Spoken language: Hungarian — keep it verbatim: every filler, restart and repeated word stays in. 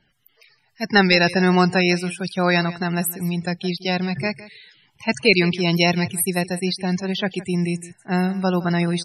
Hát nem véletlenül mondta Jézus, hogyha olyanok nem leszünk, mint a kisgyermekek. Hát kérjünk ilyen gyermeki szívet az Istentől, és akit indít valóban a jó